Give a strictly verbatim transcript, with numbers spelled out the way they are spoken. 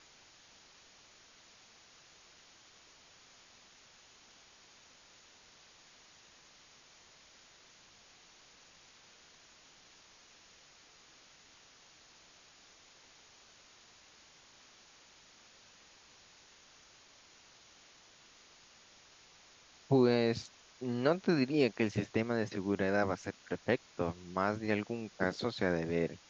Pues no te diría que el sistema de seguridad va a ser perfecto, más de algún caso se ha de ver.